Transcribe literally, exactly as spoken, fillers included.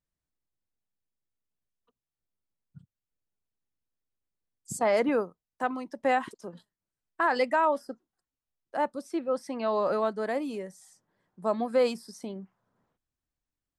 Sério? Tá muito perto. Ah, legal. su- É possível, sim. Eu, eu adoraria. Vamos ver isso, sim.